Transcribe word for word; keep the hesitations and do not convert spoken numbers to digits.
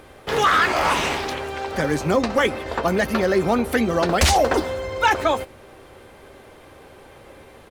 There is no way I'm letting you lay one finger on my... Oh! Back off!